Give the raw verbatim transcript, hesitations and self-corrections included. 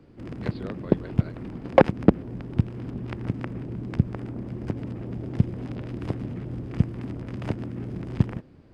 Guess you are going right back.